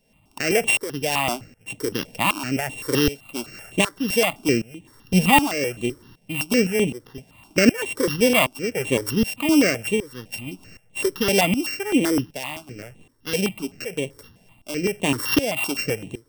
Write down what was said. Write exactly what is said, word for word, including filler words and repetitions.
à l'extérieur du Québec, hein, en Afrique, dans plusieurs pays. Ils vont aider, ils désirent aider. Mais moi, ce que je veux leur dire aujourd'hui, ce qu'on leur dit aujourd'hui, c'est que la mission humanitaire, là, elle est au Québec. Elle est en C H S L D.